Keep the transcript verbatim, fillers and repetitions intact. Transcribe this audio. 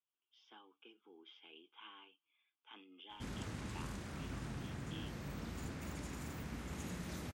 sau cái vụ sảy thai, thành ra trầm cảm.